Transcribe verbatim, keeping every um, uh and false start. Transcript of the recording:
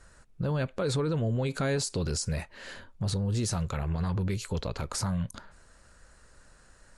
でもやっぱりそれでも思い返すとですね、まあそのおじいさんから学ぶべきことはたくさん